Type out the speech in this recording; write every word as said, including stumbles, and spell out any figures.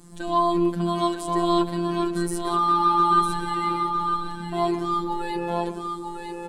Storm clouds darken the sky, and the wind, and the wind